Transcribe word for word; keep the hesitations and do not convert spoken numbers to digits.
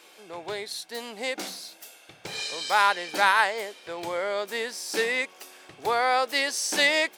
No wasting hips, body's right. The world is sick, world is sick.